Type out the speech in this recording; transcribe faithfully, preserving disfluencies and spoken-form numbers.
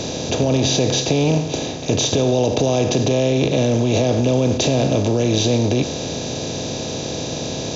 twenty sixteen. It still will apply today, and we have no intent of raising the